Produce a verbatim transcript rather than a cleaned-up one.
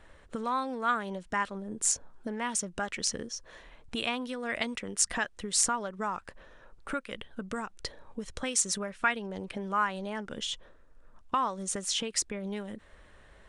The long line of battlements, the massive buttresses, the angular entrance cut through solid rock, crooked, abrupt, with places where fighting men can lie in ambush. All is as Shakespeare knew it.